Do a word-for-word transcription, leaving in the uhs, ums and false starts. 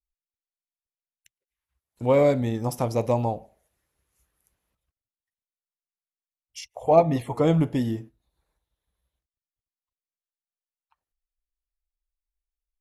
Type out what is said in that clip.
Ouais, ouais, mais non, c'est un visa d'un an. Je crois, mais il faut quand même le payer.